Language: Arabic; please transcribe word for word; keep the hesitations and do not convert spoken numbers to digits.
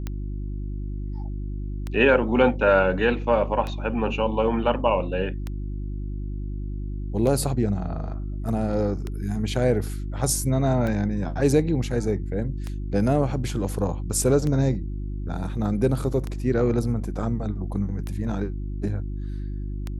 ايه يا رجولة، انت جاي الف- فرح صاحبنا ان شاء الله يوم الاربعاء ولا ايه؟ والله يا صاحبي انا انا يعني مش عارف، حاسس ان انا يعني عايز اجي ومش عايز اجي، فاهم؟ لان انا ما بحبش الافراح، بس لازم انا اجي. يعني احنا عندنا خطط كتير قوي لازم تتعمل وكنا متفقين عليها.